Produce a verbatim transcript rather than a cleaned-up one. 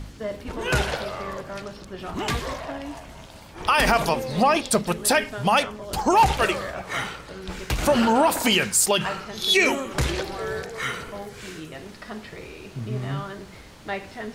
that people can take here regardless of the genre that they play. I have a right to protect my property from ruffians like you! More O P and country, you know, and Mike tends